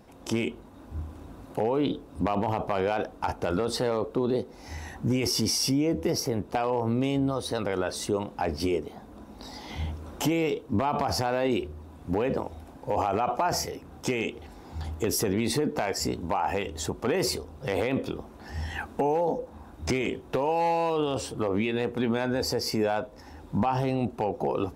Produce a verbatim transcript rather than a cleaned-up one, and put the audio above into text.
que hoy vamos a pagar hasta el doce de octubre diecisiete centavos menos en relación a ayer. ¿Qué va a pasar ahí? Bueno, ojalá pase que el servicio de taxi baje su precio, ejemplo, o que todos los bienes de primera necesidad bajen un poco los